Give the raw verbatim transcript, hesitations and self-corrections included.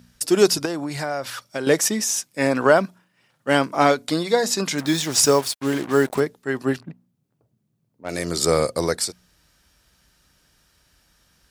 Studio today we have Alexis and Ram. Ram, uh, can you guys introduce yourselves really, very quick, very briefly? My name is uh, Alexis.